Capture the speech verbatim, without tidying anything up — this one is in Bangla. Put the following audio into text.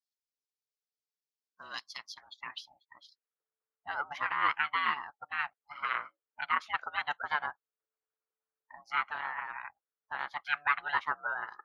ও আচ্ছা, আচ্ছা বুঝতে পারছি, বুঝতে পারছি। তো বিষয়টা এখানে কোনো হ্যাঁ, এটা আসলে খুবই দুঃখজনক। যে এত আ ধরা যাক চেম্বার গুলা সব আ